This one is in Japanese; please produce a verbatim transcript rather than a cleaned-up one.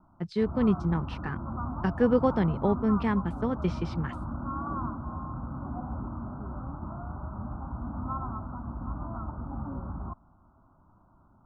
じゅうくにちの期間、学部ごとにオープンキャンパスを実施します。